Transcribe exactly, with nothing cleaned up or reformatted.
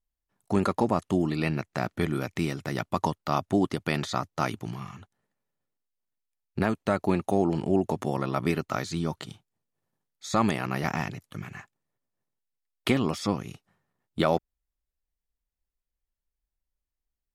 Kuinka kova tuuli lennättää pölyä tieltä ja pakottaa puut ja pensaat taipumaan. Näyttää kuin koulun ulkopuolella virtaisi joki, sameana ja äänettömänä. Kello soi ja op-